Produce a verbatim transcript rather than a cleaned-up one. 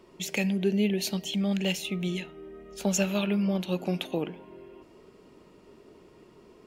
jusqu'à nous donner le sentiment de la subir, sans avoir le moindre contrôle.